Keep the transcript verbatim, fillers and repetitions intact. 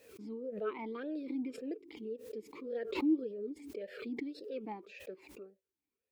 So war er langjähriges Mitglied des Kuratoriums der Friedrich-Ebert-Stiftung.